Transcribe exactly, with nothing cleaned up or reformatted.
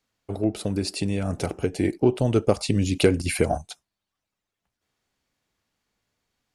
Plusieurs groupes sont destinés à interpréter autant de parties musicales différentes.